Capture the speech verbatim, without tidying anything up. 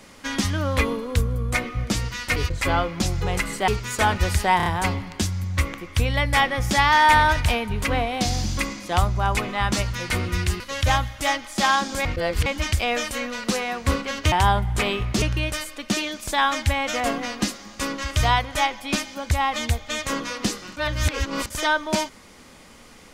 It's our movement, it's on the sound. To kill another sound anywhere. Sound while we not make the beat. Champion sound, represent it everywhere with the sound play. It gets to kill sound better. Started that deep, we got nothing to do. Run it, some move.